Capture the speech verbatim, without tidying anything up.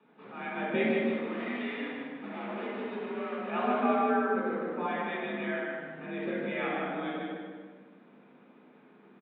I, I basically landed, I went into the door of the helicopter, but there was five men in there, and they took me out. I'm good.